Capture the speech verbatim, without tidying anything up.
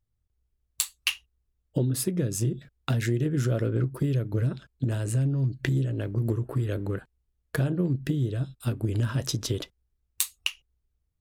Omutsigazi ajwaire ebijwaro birikwiragura nazaana omupiira nagwo gurikwiragura kandi omupiira agwine aha kigyere.